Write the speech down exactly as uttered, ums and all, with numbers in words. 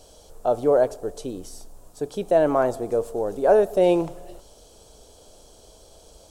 of your expertise. So keep that in mind as we go forward. The other thing